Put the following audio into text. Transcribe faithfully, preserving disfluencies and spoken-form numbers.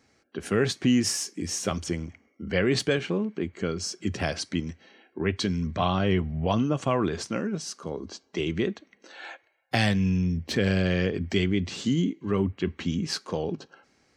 The first piece is something very special because it has been written by one of our listeners called David. And uh, David, he wrote a piece called